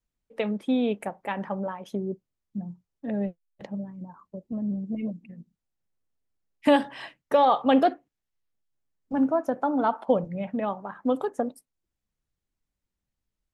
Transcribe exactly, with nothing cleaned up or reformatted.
เต็มที่กับการทำลายชีวิตเนาะเออทำลายอนาคตมันไม่เหมือนกันก็มันก็มันก็จะต้องรับผลไงนึกออกปะมันก็จะ